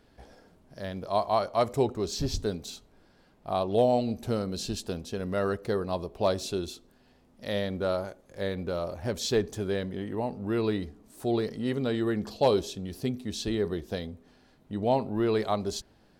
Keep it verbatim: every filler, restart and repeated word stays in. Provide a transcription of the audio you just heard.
And I, I, I've talked to assistants, uh, long-term assistants in America and other places, and uh, and uh, have said to them, you, you won't really fully, even though you're in close and you think you see everything, you won't really understand.